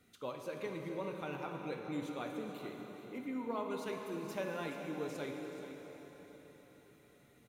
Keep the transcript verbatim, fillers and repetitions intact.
Scott, is that again, if you want to kind of have a bit of blue sky thinking, if you rather say to the ten and eight, you will say